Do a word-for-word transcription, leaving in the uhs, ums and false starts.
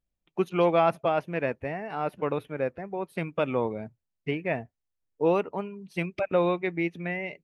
कुछ लोग आस पास में रहते हैं, आस पड़ोस में रहते हैं, बहुत सिंपल लोग हैं। ठीक है। और उन सिंपल लोगों के बीच में